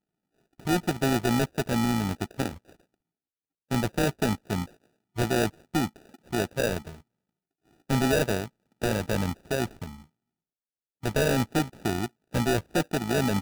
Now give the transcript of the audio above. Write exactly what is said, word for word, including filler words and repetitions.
proof of there is a methamphetamine attempt. In the first instance, the word speaks to a parable. In the other, a demonstration. The Baron stood through, and the afflicted women